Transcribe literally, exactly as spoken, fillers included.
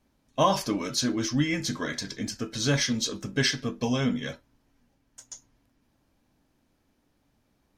Afterwards it was reintegrated into the possessions of the Bishop of Bologna.